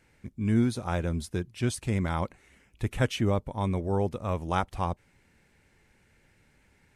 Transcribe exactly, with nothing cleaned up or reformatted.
news items that just came out to catch you up on the world of laptop.